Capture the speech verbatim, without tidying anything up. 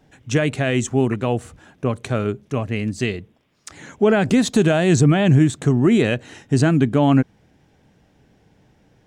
j k's world of golf dot co dot n z. Well, our guest today is a man whose career has undergone